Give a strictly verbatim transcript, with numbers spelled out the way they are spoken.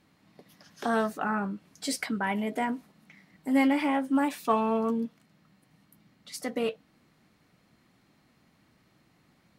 of um, just combining them. And then I have my phone, just a bit.